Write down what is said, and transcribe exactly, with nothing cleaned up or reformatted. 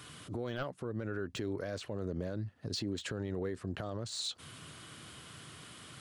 Going out for a minute or two, asked one of the men as he was turning away from Thomas.